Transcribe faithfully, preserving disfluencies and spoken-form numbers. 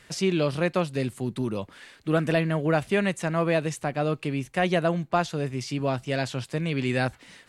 Así los retos del futuro. Durante la inauguración, Echanove ha destacado que Vizcaya da un paso decisivo hacia la sostenibilidad